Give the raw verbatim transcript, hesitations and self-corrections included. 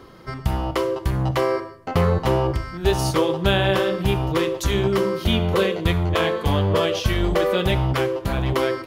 This old man, he played too. He played knick-knack on my shoe with a knick-knack.